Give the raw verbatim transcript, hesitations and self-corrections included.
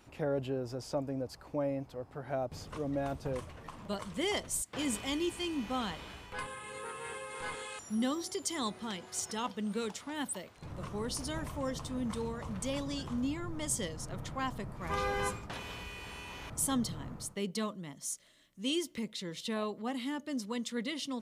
carriages as something that's quaint or perhaps romantic. But this is anything but. Nose-to-tail pipe stop-and-go traffic. The horses are forced to endure daily near misses of traffic crashes. Sometimes they don't miss. These pictures show what happens when traditional